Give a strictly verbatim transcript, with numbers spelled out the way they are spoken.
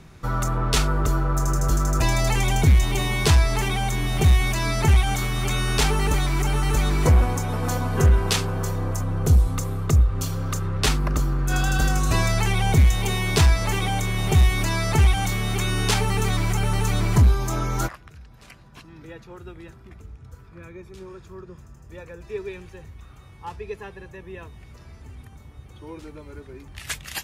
छोड़ दो भैया, भैया आगे से नहीं होगा, छोड़ दो भैया, गलती हो गई हमसे, आप ही के साथ रहते भैया, छोड़ देता मेरे भाई।